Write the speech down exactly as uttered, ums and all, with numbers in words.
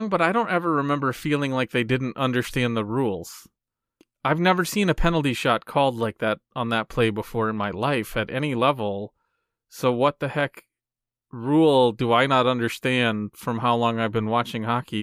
but I don't ever remember feeling like they didn't understand the rules. I've never seen a penalty shot called like that on that play before in my life at any level. So what the heck rule do I not understand from how long I've been watching hockey?